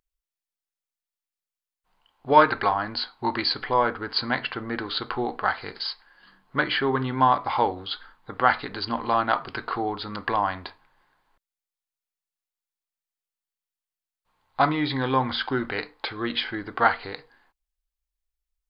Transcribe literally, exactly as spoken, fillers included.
Wider blinds will be supplied with some extra middle support brackets. Make sure when you mark the holes the bracket does not line up with the cords on the blind. I'm using a long screw bit to reach through the bracket.